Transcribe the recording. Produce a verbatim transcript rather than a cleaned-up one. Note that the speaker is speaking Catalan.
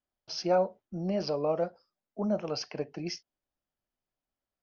parcial n'és alhora una de les característiques